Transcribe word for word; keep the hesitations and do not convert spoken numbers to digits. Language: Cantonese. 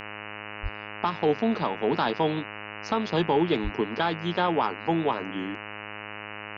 八號風球好大風，深水埗營盤街依家橫風橫雨。